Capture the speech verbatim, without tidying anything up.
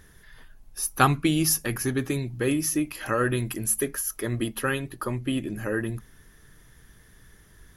Stumpies exhibiting basic herding instincts can be trained to compete in herding.